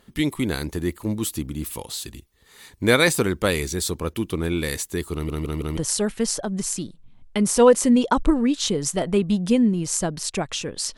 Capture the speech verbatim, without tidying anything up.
più inquinante dei combustibili fossili. Nel resto del paese, soprattutto nell'est, economicamente the surface of the sea, and so it's in the upper reaches that they begin these substructures.